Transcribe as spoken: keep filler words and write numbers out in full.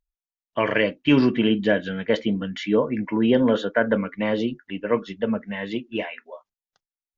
Els reactius utilitzats en aquesta invenció incloïen l'acetat de magnesi, l'hidròxid de magnesi i aigua.